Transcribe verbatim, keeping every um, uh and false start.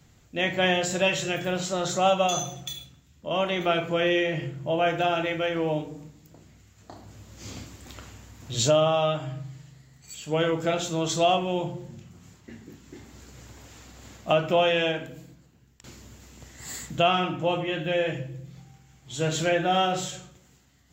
Neka je srećna krsna slava onima koji ovaj dan imaju za svoju krsnu slavu, a to je dan pobjede za sve nas